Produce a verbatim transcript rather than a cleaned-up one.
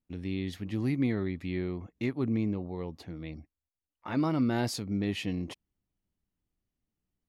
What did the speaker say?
of these, would you leave me a review? It would mean the world to me. I'm on a massive mission to